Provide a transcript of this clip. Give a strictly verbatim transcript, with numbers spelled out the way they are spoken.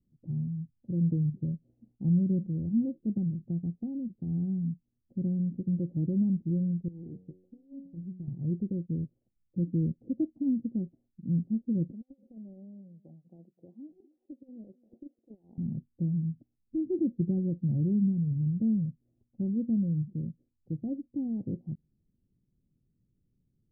그런데 이제 아무래도 한국보다 물가가 싸니까 그런 조금 더 저렴한 비용도 좋고 거기서 아이들에게 되게 쾌적한 시설 음 사실 베트남에서는 뭔가 이렇게 한국 수준의 서비스와 어떤 품질을 기대하기가 좀 어려운 면이 있는데 거기서는 인제 그 파이브 스타를 가